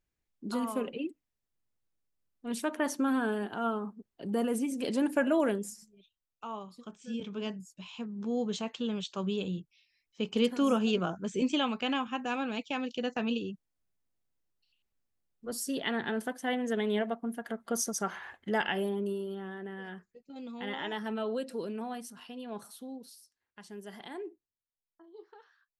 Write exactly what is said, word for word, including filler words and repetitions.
جينيفر اه ايه؟ أنا مش فاكرة اسمها. اه ده لذيذ ج- جينيفر لورنس. خطير. اه خطير بجد، بحبه بشكل مش طبيعي. فكرته بتهزري؟ رهيبة. بس انتي لو مكانها وحد عمل معاكي يعمل كده تعملي ايه؟ بصي، انا انا اتفرجت عليه من زمان، يا رب اكون فاكره القصه صح. لا يعني انا قصته ان انا هو انا هموته ان هو يصحيني مخصوص عشان زهقان. ايوه